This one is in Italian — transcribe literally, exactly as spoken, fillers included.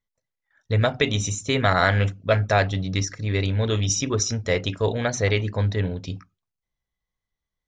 Le mappe di sistema hanno il vantaggio di descrivere in modo visivo e sintetico una serie di contenuti.